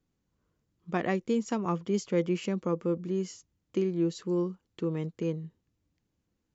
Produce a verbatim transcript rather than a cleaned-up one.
but I think some of these traditions probably still useful to maintain